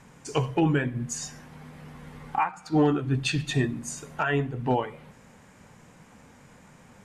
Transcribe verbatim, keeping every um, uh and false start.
of omens, asked one of the chieftains eyeing the boy.